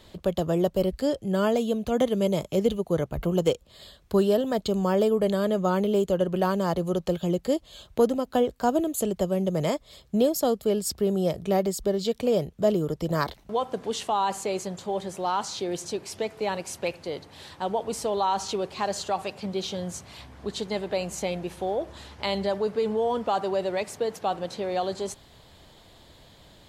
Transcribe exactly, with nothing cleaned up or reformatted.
ஏற்பட்ட வெள்ளப்பெருக்கு நாளையும் தொடரும் என எதிர்வு கூறப்பட்டுள்ளது. புயல் மற்றும் மழையுடனான வானிலை தொடர்பிலான அறிவுறுத்தல்களுக்கு பொதுமக்கள் கவனம் செலுத்த வேண்டும் என new south Wales premier Gladys Berejiklian வலியுறுத்தினார். What the bushfire season taught us last year is to expect the unexpected. Uh, what we saw last year were catastrophic conditions which had never been seen before, and uh, we've been warned by the weather experts, by the meteorologists.